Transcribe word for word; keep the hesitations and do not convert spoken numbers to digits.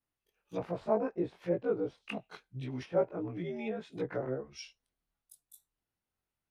La façana és feta d'estuc dibuixat amb línies de carreus.